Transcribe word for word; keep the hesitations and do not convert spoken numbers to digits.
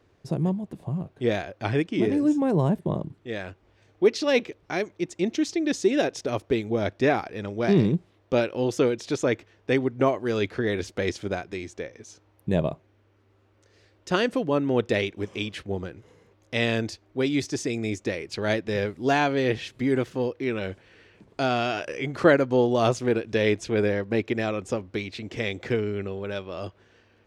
It's like, Mom, what the fuck? Yeah, I think he Let is. Let me live my life, Mom. Yeah. Which, like, I'm, it's interesting to see that stuff being worked out in a way. Mm. But also, it's just like, they would not really create a space for that these days. Never. Time for one more date with each woman. And we're used to seeing these dates, right? They're lavish, beautiful, you know, uh, incredible last-minute dates where they're making out on some beach in Cancun or whatever.